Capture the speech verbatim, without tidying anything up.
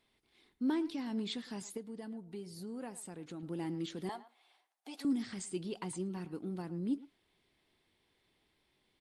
من که همیشه خسته بودم و به زور از سر جام بلند می شدم، بدون خستگی از این ور به اون ور می